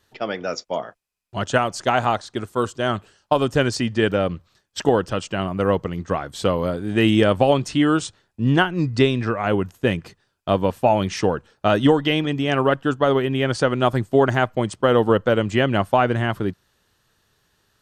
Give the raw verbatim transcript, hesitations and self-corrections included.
coming thus far. Watch out. Skyhawks get a first down, although Tennessee did um, score a touchdown on their opening drive. So uh, the uh, Volunteers, not in danger, I would think, of uh, falling short. Uh, your game, Indiana-Rutgers, by the way, Indiana seven nothing, four and a half point spread over at BetMGM, now five and a half with a